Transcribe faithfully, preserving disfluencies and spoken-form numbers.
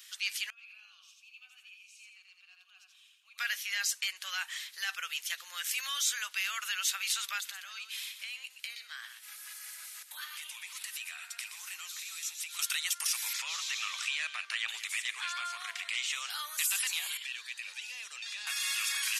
diecinueve grados, mínimas de diecisiete, temperaturas muy parecidas en toda la provincia. Como decimos, lo peor de los avisos va a estar hoy en el mar. Que tu amigo te diga que el nuevo Renault Clio es un cinco estrellas por su confort, tecnología, pantalla multimedia con Smartphone Replication. Está genial, pero que te lo diga Eurocar. Los mayores